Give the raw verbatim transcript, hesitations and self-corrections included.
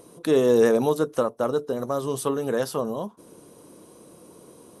que debemos de tratar de tener más de un solo ingreso, ¿no?